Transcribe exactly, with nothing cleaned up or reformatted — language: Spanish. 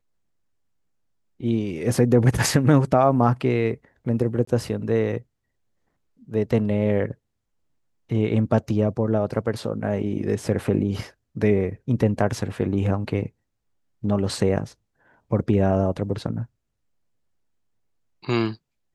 Y esa interpretación me gustaba más que la interpretación de, de tener eh, empatía por la otra persona y de ser feliz, de intentar ser feliz aunque no lo seas, por piedad a otra persona. Mm.